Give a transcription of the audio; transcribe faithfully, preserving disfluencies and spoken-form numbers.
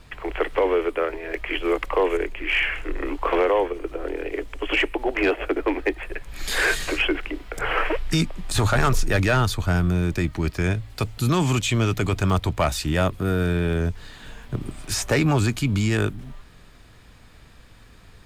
koncertowe wydanie, jakieś dodatkowe, jakieś coverowe wydanie. I po prostu się pogubi na pewnym momencie z tym wszystkim. I słuchając, jak ja słuchałem tej płyty, to znów wrócimy do tego tematu pasji. Ja yy, z tej muzyki bije